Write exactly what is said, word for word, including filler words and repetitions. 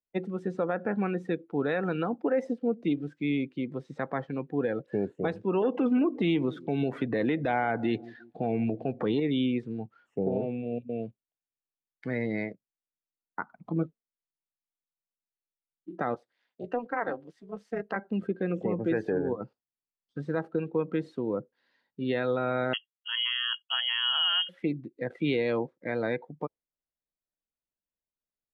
você só vai permanecer por ela, não por esses motivos que, que você se apaixonou por ela, sim, sim. mas por outros motivos, como fidelidade, como companheirismo, sim. como... É, como e tal. Então, cara, se você tá ficando com sim, uma com pessoa, certeza. se você tá ficando com uma pessoa e ela é fiel, ela é culpa